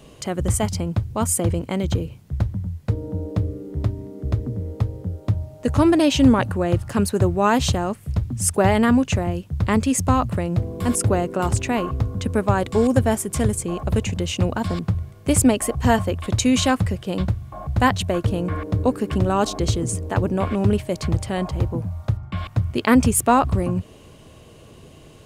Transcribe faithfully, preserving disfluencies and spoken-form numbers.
whatever the setting, while saving energy. The combination microwave comes with a wire shelf, square enamel tray, anti-spark ring and square glass tray to provide all the versatility of a traditional oven. This makes it perfect for two-shelf cooking, batch baking or cooking large dishes that would not normally fit in a turntable. The anti-spark ring